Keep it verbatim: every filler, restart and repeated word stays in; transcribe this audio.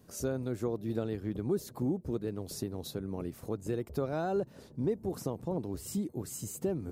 Aujourd'hui dans les rues de Moscou pour dénoncer non seulement les fraudes électorales, mais pour s'en prendre aussi au système